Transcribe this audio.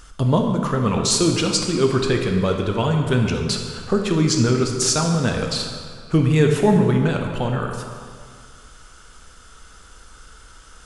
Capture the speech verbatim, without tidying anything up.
Among the criminals so justly overtaken by the divine vengeance, Hercules noticed Salmoneus, whom he had formerly met upon earth.